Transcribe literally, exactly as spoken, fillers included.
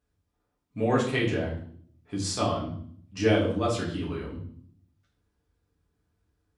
Morris Kajak, his son, Jed of Lesser Helium.